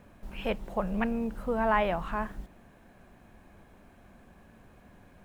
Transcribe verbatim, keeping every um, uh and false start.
เหตุผลมันคืออะไรเหรอคะ